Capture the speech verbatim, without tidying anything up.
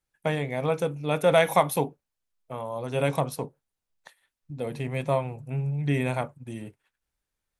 ไปอย่างนั้นเราจะเราจะได้ความสุขอ๋อเราจะได้ความสุขโดยที่ไม่ต้องอืมดีนะครับดี